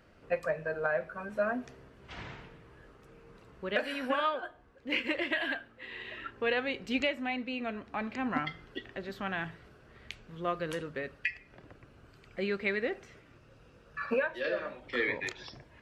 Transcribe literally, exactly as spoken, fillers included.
Like when the live comes on? Whatever you want. Whatever. Do you guys mind being on, on camera? I just want to vlog a little bit. Are you okay with it? Yeah, yeah, I'm okay with it.